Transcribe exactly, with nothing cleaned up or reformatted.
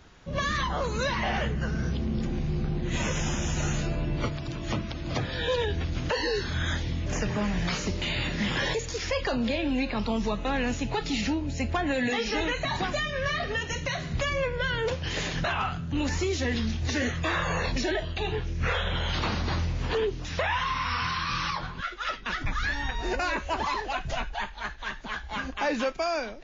C'est pas mal, c'est... Qu'est-ce qu'il fait comme game, lui, quand on le voit pas, là? C'est quoi qu'il joue? C'est quoi le, le jeu? Je le déteste tellement, je le déteste tellement! Ah, moi aussi, je... Je... Je le... Hey, j'ai peur!